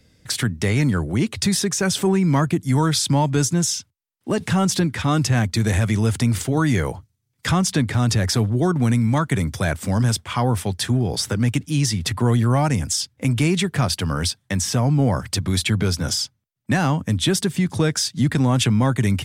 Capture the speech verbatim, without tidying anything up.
Extra day in your week to successfully market your small business? Let Constant Contact do the heavy lifting for you. Constant Contact's award-winning marketing platform has powerful tools that make it easy to grow your audience, engage your customers, and sell more to boost your business. Now, in just a few clicks, you can launch a marketing